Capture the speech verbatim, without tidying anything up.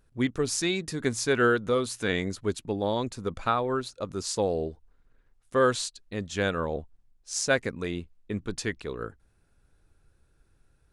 we proceed to consider those things which belong to the powers of the soul, first in general, secondly in particular.